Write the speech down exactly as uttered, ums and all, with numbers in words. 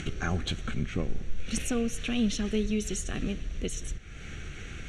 out of control. It's so strange how they use this. I mean, this